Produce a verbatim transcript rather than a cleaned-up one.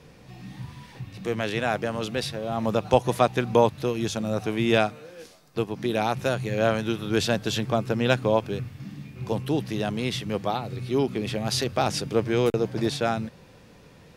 Ti puoi immaginare, abbiamo smesso, avevamo da poco fatto il botto, io sono andato via dopo Pirata che aveva venduto duecentocinquantamila copie, con tutti gli amici, mio padre, chiunque mi diceva ma sei pazzo, proprio ora dopo dieci anni.